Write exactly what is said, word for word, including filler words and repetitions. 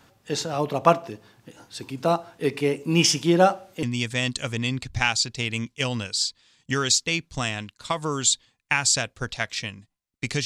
esa otra parte. Se quita el que ni siquiera... In the event of an incapacitating illness, your estate plan covers asset protection